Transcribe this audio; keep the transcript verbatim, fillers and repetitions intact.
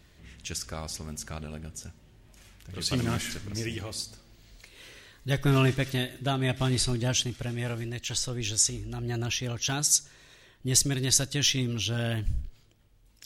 česká a slovenská delegace. Takže prosím, náš milý host. Ďakujem veľmi pekne. Dámy a páni, som vďačný premiérovi Nečasovi, že si na mňa našiel čas. Nesmierne sa teším, že